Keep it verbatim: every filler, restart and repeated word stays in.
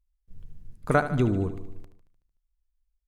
กระยูด